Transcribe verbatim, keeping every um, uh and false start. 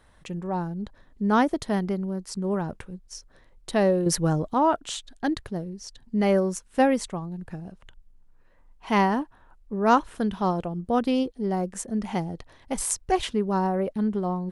and round, neither turned inwards nor outwards, toes well arched and closed, nails very strong and curved. Hair rough and hard on body, legs and head, especially wiry and long